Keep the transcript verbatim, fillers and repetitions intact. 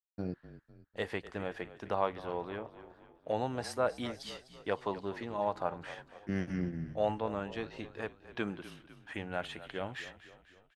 Evet. Efektli mefekti daha güzel oluyor. Onun mesela ilk yapıldığı film Avatar'mış. Hmm. Ondan önce hi- hep dümdüz filmler çekiliyormuş.